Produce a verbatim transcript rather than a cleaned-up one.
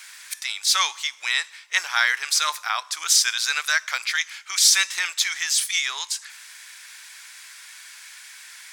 So he went and hired himself out to a citizen of that country who sent him to his fields